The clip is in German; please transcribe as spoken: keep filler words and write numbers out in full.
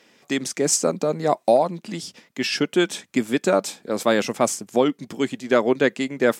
dem es gestern dann ja ordentlich geschüttet, gewittert. Ja, das war ja schon fast Wolkenbrüche, die da runtergingen. Der